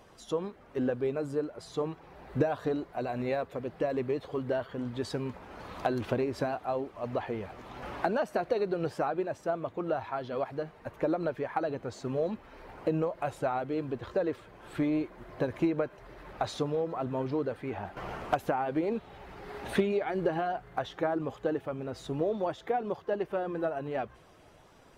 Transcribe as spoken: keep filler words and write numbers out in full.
السم اللي بينزل السم داخل الأنياب، فبالتالي بيدخل داخل جسم الفريسة أو الضحية. الناس تعتقد أن الثعابين السامة كلها حاجة واحدة. اتكلمنا في حلقة السموم أنه الثعابين بتختلف في تركيبة السموم الموجودة فيها. الثعابين في عندها أشكال مختلفة من السموم وأشكال مختلفة من الأنياب.